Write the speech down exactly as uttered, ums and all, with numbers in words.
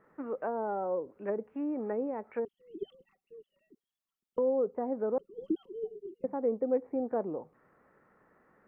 लड़की नई एक्ट्रेस तो चाहे जरूरत के साथ इंटीमेट सीन कर लो,